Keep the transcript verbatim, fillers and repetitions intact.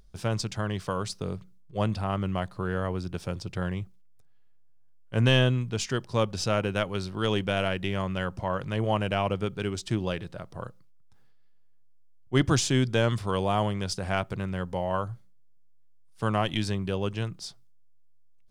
defense attorney first. The one time in my career I was a defense attorney. And then the strip club decided that was a really bad idea on their part, and they wanted out of it, but it was too late at that part. We pursued them for allowing this to happen in their bar, for not using diligence.